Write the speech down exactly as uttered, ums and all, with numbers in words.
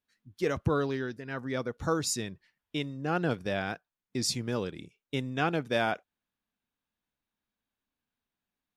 get up earlier than every other person. In none of that is humility. In none of that